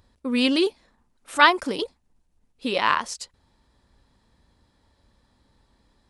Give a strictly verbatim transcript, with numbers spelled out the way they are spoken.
"Really? Frankly?" he asked.